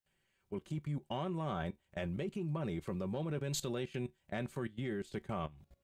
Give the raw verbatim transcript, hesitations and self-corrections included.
will keep you online and making money from the moment of installation and for years to come.